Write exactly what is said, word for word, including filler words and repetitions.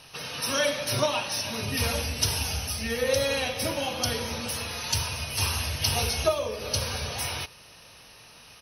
Great touch with him. Yeah, come on, baby. Let's go.